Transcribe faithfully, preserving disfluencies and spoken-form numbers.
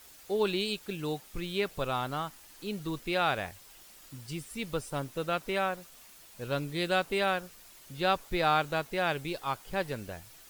होली इक लोकप्रिय पराना हिंदू तेहार ऐ जिस्सी बसंत दा तेहार, रंगें दा तेहार जां प्यार दा तेहार बी आखेआ जंदा ऐ।